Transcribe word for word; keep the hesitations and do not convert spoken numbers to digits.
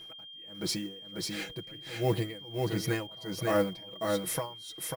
at the embassy, embassy, the people working in working in Ireland, Ireland, France, France.